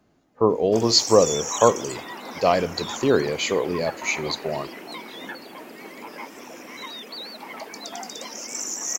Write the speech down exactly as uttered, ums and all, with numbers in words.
Her oldest brother, Hartley, died of diphtheria shortly after she was born.